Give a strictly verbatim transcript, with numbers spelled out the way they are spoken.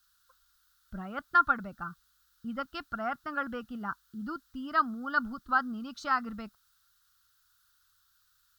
ಪ್ರಯತ್ನ ಪಡ್ಬೇಕಾ? ಇದಕ್ಕೆ ಪ್ರಯತ್ನಗಳು ಬೇಕಿಲ್ಲ. ಇದು ತೀರಾ ಮೂಲಭೂತವಾದ ನಿರೀಕ್ಷೆ ಆಗಿರ್ಬೇಕು.